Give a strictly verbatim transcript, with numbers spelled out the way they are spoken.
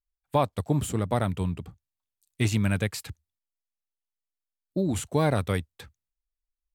Vaata, kumb sulle parem tundub. Esimene tekst. Uus koeratoit.